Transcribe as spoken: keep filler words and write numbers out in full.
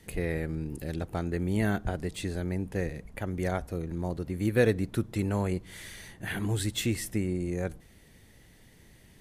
che la pandemia ha decisamente cambiato il modo di vivere di tutti noi musicisti.